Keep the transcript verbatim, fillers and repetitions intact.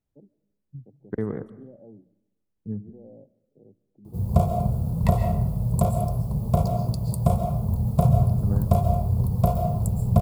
ايوه. كبيرة قوي، مم. كبيرة، آه، كبيرة جدا. تمام.